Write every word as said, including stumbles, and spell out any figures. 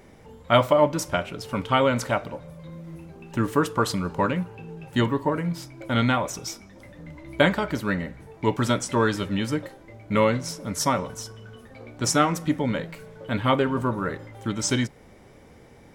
I'll file dispatches from Thailand's capital, through first-person reporting, field recordings, and analysis. Bangkok is Ringing will present stories of music, noise, and silence, the sounds people make, and how they reverberate through the city's